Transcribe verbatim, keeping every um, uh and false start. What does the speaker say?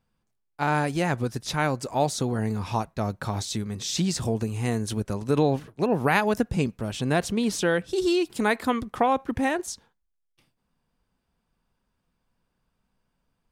Uh, yeah, but the child's also wearing a hot dog costume, and she's holding hands with a little little rat with a paintbrush, and that's me, sir. Hee hee, can I come crawl up your pants?